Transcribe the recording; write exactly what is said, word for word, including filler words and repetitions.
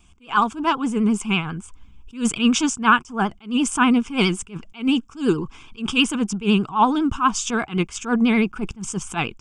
The alphabet was in his hands. He was anxious not to let any sign of his give any clue in case of its being all imposture and extraordinary quickness of sight.